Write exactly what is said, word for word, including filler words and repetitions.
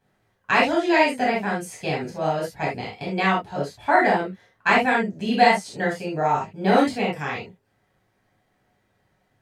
I told you guys that I found Skims while I was pregnant, and now postpartum, I found the best nursing bra known to mankind.